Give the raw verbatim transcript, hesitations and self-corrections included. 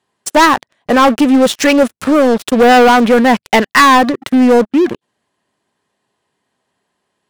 that, and I'll give you a string of pearls to wear around your neck and add to your beauty.